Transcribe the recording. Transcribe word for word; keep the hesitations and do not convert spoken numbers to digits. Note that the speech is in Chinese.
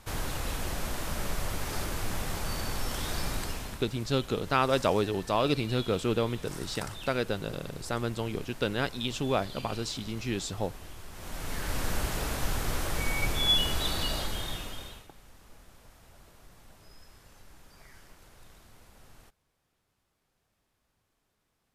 个停车格，大家都在找位置，我找到一个停车格，所以我在外面等了一下，大概等了三分钟有，就等人家移出来要把车骑进去的时候，